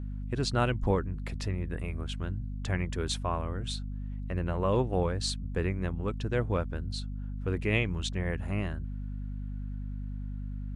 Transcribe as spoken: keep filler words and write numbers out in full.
"It is not important," continued the Englishman, turning to his followers, and in a low voice bidding them look to their weapons, for the game was near at hand.